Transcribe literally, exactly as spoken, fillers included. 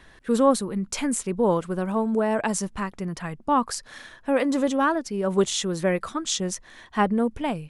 She was also intensely bored with her home where, as if packed in a tight box, her individuality, of which she was very conscious, had no play.